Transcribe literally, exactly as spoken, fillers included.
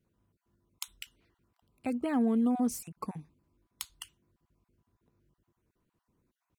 Ẹgbẹ́ àwọn nọ́ọ̀sì kan.